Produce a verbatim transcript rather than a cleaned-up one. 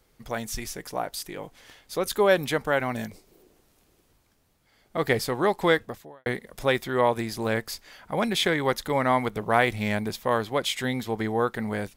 I'm playing c six lap steel. So let's go ahead and jump right on in. Okay, so real quick before I play through all these licks, I wanted to show you what's going on with the right hand as far as what strings we'll be working with.